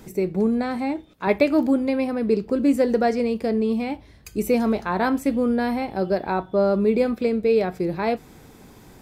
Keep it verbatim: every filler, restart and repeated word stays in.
इसे भूनना है। आटे को भूनने में हमें बिल्कुल भी जल्दबाजी नहीं करनी है, इसे हमें आराम से भूनना है। अगर आप मीडियम फ्लेम पे या फिर हाई